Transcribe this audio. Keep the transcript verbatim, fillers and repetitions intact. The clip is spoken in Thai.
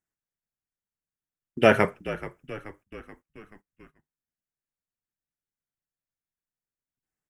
ได้ครับได้ครับได้ครับได้ครับได้ครับได้ครับ